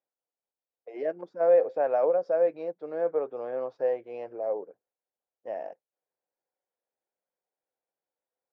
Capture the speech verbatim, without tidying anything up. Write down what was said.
Ella no sabe, o sea, Laura sabe quién es tu novio, pero tu novio no sabe quién es Laura. Ya,